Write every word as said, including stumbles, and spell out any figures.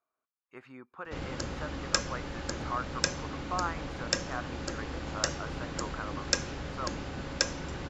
if you put it in seven different places, it's hard for people to find, so the Academy creates a, a central kind of location. So